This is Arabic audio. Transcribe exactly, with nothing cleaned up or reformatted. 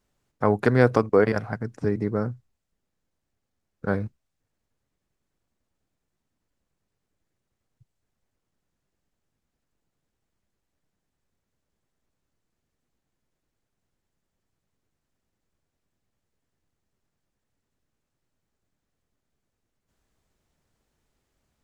او كيمياء تطبيقية، الحاجات زي دي بقى. ايوه.